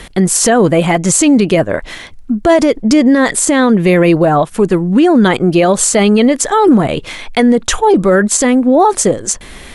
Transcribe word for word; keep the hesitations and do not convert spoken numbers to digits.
and so they had to sing together. But it did not sound very well, for the real nightingale sang in its own way, and the toy bird sang waltzes.